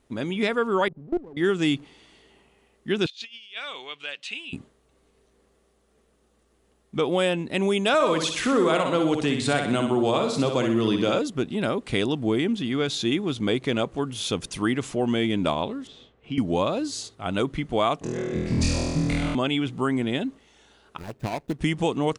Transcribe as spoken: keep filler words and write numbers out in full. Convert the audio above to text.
I mean, you have every right. You're the you're the C E O of that team. But when, and we know it's true, I don't know what the exact number was, nobody really does, but, you know, Caleb Williams at U S C was making upwards of three to four million dollars. He was. I know people out there, money he was bringing in. I talked to people at North